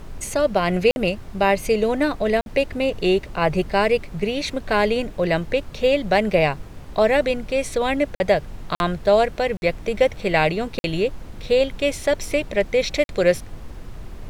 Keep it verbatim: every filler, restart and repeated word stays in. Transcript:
सौ बानवे में बार्सिलोना ओलंपिक में एक आधिकारिक ग्रीष्मकालीन ओलंपिक खेल बन गया और अब इनके स्वर्ण पदक आमतौर पर व्यक्तिगत खिलाड़ियों के लिए खेल के सबसे प्रतिष्ठित पुरस्कार